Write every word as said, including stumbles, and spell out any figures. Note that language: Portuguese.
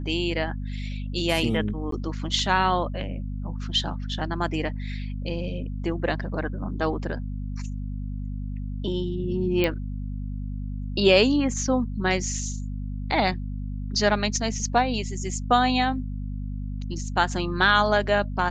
madeira e a Sim. ilha do, do Funchal, é, o Funchal, Funchal na Madeira, é, deu branco agora do nome da outra. E, e é isso, mas é, geralmente nesses países, Espanha, eles passam em Málaga,